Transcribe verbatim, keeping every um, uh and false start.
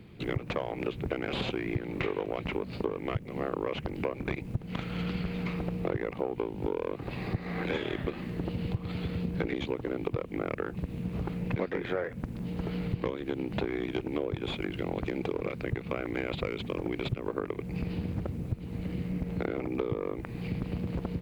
He's going to tell him just N S C and go to lunch with uh, McNamara, Ruskin, Bundy. I got hold of uh, Abe, and he's looking into that matter. What did he say? Well, he didn't. Uh, he didn't know. He just said he was going to look into it. I think if I'm asked, I just don't. We just never heard of it. And. Uh,